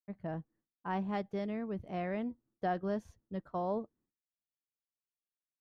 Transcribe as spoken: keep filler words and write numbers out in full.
America. I had dinner with Aaron, Douglas, Nicole,